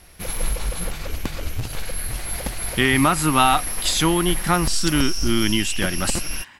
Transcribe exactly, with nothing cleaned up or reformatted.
えー、まずは気象に関するニュースであります。